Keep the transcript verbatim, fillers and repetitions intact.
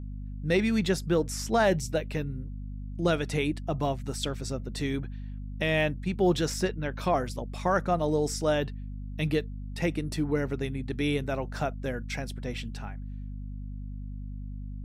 Maybe we just build sleds that can levitate above the surface of the tube, and people just sit in their cars. They'll park on a little sled and get taken to wherever they need to be, and that'll cut their transportation time.